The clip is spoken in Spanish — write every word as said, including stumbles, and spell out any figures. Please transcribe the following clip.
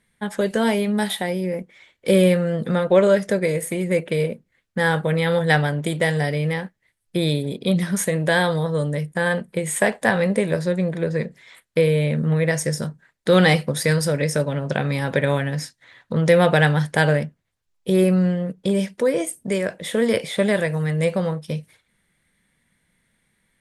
Ah, fue todo ahí en Bayahibe. Em, me acuerdo de esto que decís de que, nada, poníamos la mantita en la arena y, y nos sentábamos donde estaban exactamente los All Inclusive. Eh, muy gracioso. Tuve una discusión sobre eso con otra amiga, pero bueno, es un tema para más tarde. Em, y después de, yo le, yo le recomendé como que